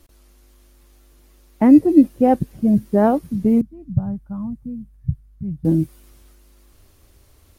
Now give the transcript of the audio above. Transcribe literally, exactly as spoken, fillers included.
Antony kept himself busy by counting pigeons.